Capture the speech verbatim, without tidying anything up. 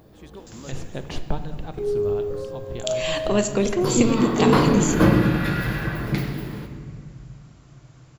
Es bleibt spannend abzuwarten, ob wir eine... Во сколько вы сегодня трахались?